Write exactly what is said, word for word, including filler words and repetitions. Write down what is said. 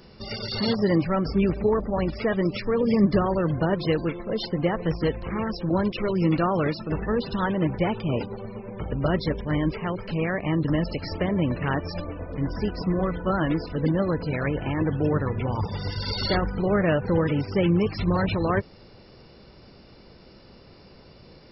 President Trump's new four point seven trillion dollars budget would push the deficit past one trillion dollars for the first time in a decade. The budget plans health care and domestic spending cuts and seeks more funds for the military and a border wall. South Florida authorities say mixed martial arts